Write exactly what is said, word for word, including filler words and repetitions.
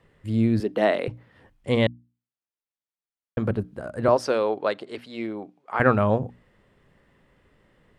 views a day, and but it, uh, it also like if you I don't know